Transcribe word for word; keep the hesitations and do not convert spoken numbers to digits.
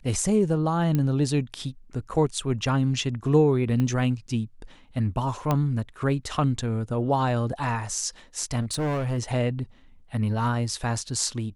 They say the lion and the lizard keep the courts where Jamshid gloried and drank deep, and Bahram, that great hunter, the wild ass, stamps o'er his head, and he lies fast asleep.